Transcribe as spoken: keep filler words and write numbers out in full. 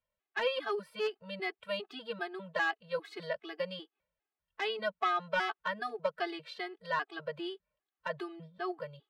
ꯑꯩ ꯍꯧꯖꯤꯛ ꯃꯤꯅꯠ ꯇ꯭ꯋꯦꯟꯇꯤꯒꯤ ꯃꯅꯨꯡꯗ ꯌꯧꯁꯤꯜꯂꯛꯂꯒꯅꯤ꯫ ꯑꯩꯅ ꯄꯥꯝꯕ ꯑꯅꯧꯕ ꯀꯂꯦꯛꯁꯟ ꯂꯥꯛꯂꯕꯗꯤ ꯑꯗꯨꯝ ꯂꯧꯒꯅꯤ꯫